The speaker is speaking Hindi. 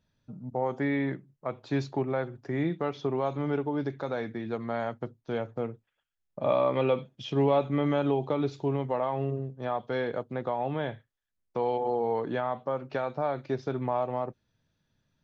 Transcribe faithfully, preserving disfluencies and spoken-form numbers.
बहुत ही अच्छी स्कूल लाइफ थी, पर शुरुआत में मेरे को भी दिक्कत आई थी जब मैं फिफ्थ या फिर अ, मतलब शुरुआत में मैं लोकल स्कूल में पढ़ा हूँ यहाँ पे अपने गांव में। तो यहाँ पर क्या था कि सिर्फ मार मार